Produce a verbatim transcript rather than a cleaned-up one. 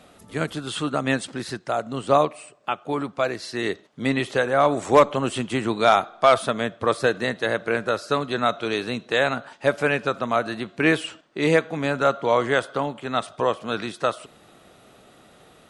Diante dos fundamentos explicitados nos autos, acolho o parecer ministerial, o voto no sentido de julgar parcialmente procedente a representação de natureza interna referente à tomada de preço e recomendo a atual gestão que nas próximas licitações